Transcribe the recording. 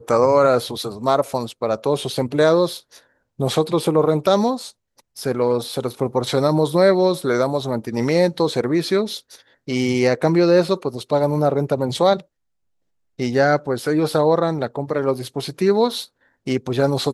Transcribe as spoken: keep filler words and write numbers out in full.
computadoras, sus smartphones para todos sus empleados, nosotros se los rentamos, se los, se los proporcionamos nuevos, le damos mantenimiento, servicios y a cambio de eso pues nos pagan una renta mensual y ya pues ellos ahorran la compra de los dispositivos y pues ya nosotros